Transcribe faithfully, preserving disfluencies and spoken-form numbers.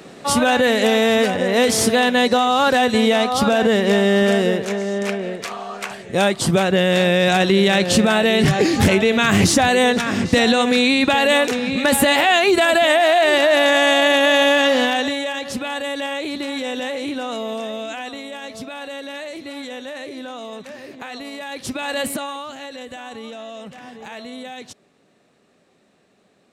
اکبر عشق نگار علی اکبر اکبر علی اکبر خیلی محشر دلو میبره مثل حیدره علی اکبر لیلی لیلا علی اکبر لیلی لیلا علی اکبر ساحل دریا علی اکبر